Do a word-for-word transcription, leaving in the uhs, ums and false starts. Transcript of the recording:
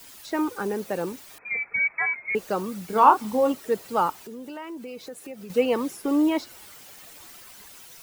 वर्षम् अनन्तरम् एकं ड्राप् गोल् कृत्वा इङ्ग्लेण्ड् देशस्य विजयं सुनिश्चितम्।